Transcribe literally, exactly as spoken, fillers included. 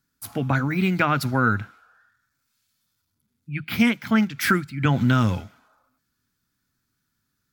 by reading God's word. You can't cling to truth you don't know.